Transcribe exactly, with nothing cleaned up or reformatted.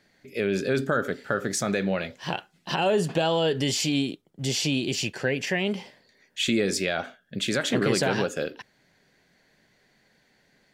It was it was perfect, perfect Sunday morning. How, how is Bella? Did she did she is she crate trained? She is, yeah, and she's actually okay, really so good how, with it.